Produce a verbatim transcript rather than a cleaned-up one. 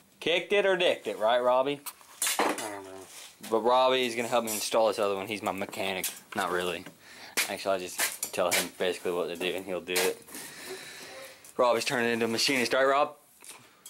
Kicked it or dicked it, right, Robbie? I don't know. But Robbie is going to help me install this other one. He's my mechanic. Not really. Actually, I just tell him basically what to do and he'll do it. Robbie's turning into a machinist, right, Rob?